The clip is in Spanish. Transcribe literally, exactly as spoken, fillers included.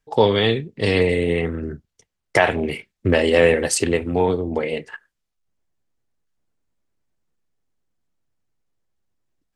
comer eh, carne de allá de Brasil, es muy buena.